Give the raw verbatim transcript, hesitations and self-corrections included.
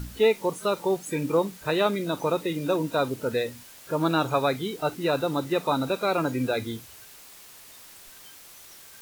K Korsakoff syndrome ಥಯಾಮಿನ್ನ ಕೊರತೆಯಿಂದ ಉಂಟಾಗುತ್ತದೆ, ಗಮನಾರ್ಹವಾಗಿ ಅತಿಯಾದ ಮದ್ಯಪಾನದ ಕಾರಣದಿಂದಾಗಿ.